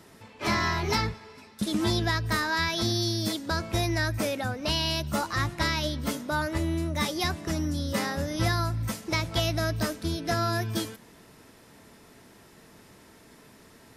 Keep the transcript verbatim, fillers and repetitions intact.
ララ、君はかわいい僕の黒猫、赤いリボンがよく似合うよ。だけど時々